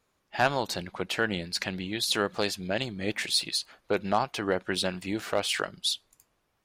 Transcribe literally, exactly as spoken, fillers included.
Hamilton quaternions can be used to replace many matrices, but not to represent view frustrums.